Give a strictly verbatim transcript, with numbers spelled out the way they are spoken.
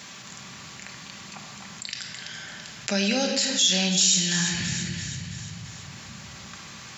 Поет женщина.